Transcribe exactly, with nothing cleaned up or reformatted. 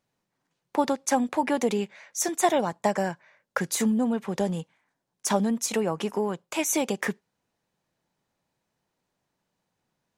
포도청 포교들이 순찰을 왔다가 그 중놈을 보더니 저 눈치로 여기고 태수에게 급